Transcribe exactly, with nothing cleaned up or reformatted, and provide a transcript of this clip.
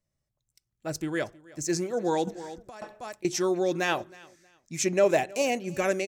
Let's be real. This isn't your world, but it's your world now. You should know that. And you've got to make